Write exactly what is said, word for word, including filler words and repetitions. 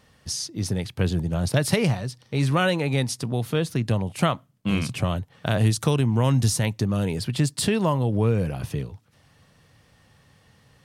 is the next president of the United States. He has. He's running against, well, firstly, Donald Trump, mm. who's trying, uh, who's called him Ron DeSanctimonious, which is too long a word, I feel.